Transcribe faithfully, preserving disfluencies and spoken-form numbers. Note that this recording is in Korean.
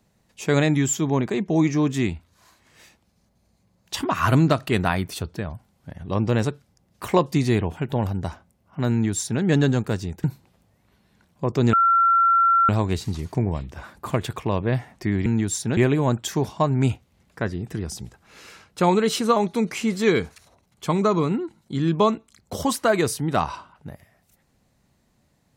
최근에 뉴스 보니까 이 보이 조지 참 아름답게 나이 드셨대요. 네, 런던에서 클럽 디제이로 활동을 한다 하는 뉴스는 몇 년 전까지 어떤 일을 하고 계신지 궁금합니다. 컬처 클럽의 Do You 뉴스는 Really Want to Haunt Me까지 들으셨습니다. 자, 오늘의 시사 엉뚱 퀴즈 정답은 일 번 코스닥이었습니다. 네.